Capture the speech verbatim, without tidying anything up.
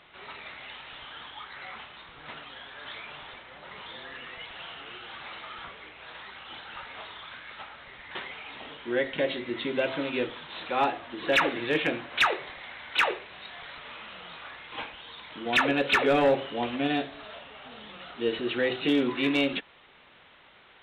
Rick catches the tube. That's going to give Scott the second position. One minute to go. One minute. This is race two. D-main.